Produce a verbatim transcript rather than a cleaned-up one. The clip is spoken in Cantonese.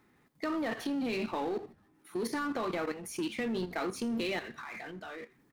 今日天氣好，斧山道游泳池出面九千幾人排緊隊。